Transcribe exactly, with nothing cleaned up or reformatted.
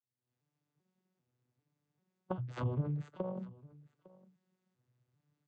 あ、そうなんですか。